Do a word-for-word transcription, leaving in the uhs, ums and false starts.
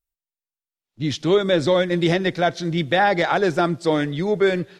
Die Ströme sollen in die Hände klatschen, die Berge allesamt sollen jubeln,